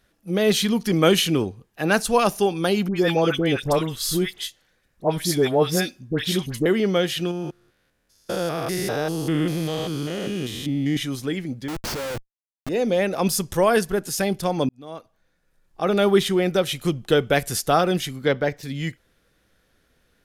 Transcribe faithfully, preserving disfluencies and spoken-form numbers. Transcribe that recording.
Man, she looked emotional. And that's why I thought maybe there might have been a title switch. Obviously there wasn't, but she looked very emotional. Uh, yeah, she knew she was leaving, dude. So, yeah, man, I'm surprised, but at the same time, I'm not. I don't know where she'll end up. She could go back to Stardom. She could go back to the U K.